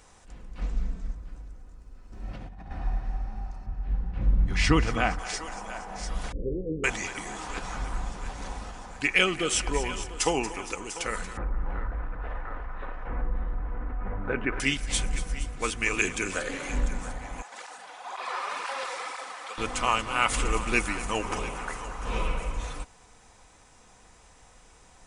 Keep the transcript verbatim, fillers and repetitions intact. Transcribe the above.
You should have acted. Ready. The Elder Scrolls told of the return. The defeat was merely a delay. The time after Oblivion opened.